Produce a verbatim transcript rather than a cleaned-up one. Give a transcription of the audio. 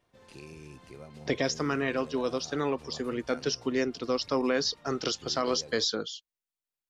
D'aquesta manera, els jugadors tenen la possibilitat d'escollir entre dos taulers en traspassar les peces.